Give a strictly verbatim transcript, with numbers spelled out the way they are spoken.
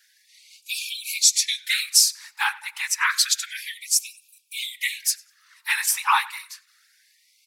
He has two gates that it gets access to Mahir. It's the ear gate and it's the eye gate.